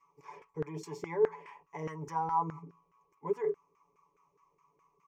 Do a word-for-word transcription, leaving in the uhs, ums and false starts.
producers here, and um, we're through.